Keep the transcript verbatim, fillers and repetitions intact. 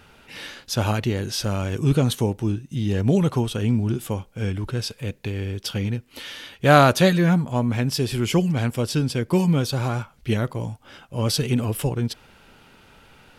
så har de altså udgangsforbud i Monaco, så ingen mulighed for uh, Lucas at uh, træne. Jeg har talt med ham om hans situation, hvad han får tiden til at gå med, så har Bjerregaard også en opfordring.